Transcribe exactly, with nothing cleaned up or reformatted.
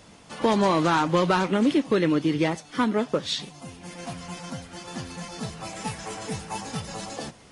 با ما و با برنامه کل مدیریت همراه باشید.